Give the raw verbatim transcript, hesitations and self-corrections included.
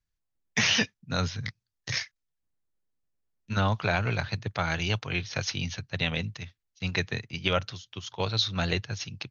No sé. No, claro, la gente pagaría por irse así instantáneamente, sin que te y llevar tus, tus cosas, sus maletas, sin que